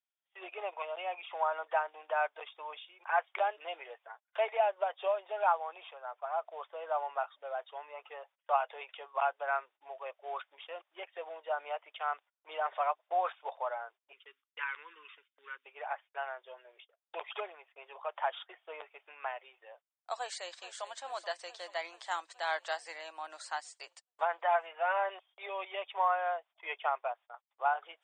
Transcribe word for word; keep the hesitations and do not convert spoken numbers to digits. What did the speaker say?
دیگه نمی‌کنی، یعنی اگه شما الان دندون درد داشته باشی اصلا نمیرسن. خیلی از بچه‌ها اینجا روانی شدن، فقط کورسای روانبخش به بچه‌ها میگن که ساعتایی که باید برن موقع قرص میشه یک سوم جمعیتی کم میرن فقط قرص بخورن، اینکه درمان روشون صورت بگیره اصلا انجام نمیشه. دکتری نیست که اینجا بخواد تشخیص بده که این مریضه. آقای شیخی شما چه مدته که در این کمپ در جزیره مانوس هستید؟ من دقیقاً سی و یک ماه توی کمپ هستم و هیچ